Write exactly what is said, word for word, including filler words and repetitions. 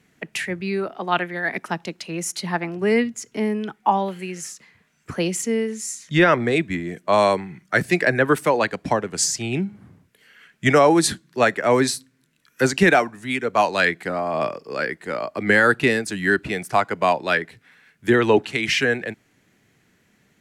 attribute a lot of your eclectic taste to having lived in all of these places? Yeah, maybe. Um, I think I never felt like a part of a scene. You know, I always, like, I always, as a kid, I would read about, like, uh, like uh, Americans or Europeans talk about, like, their location and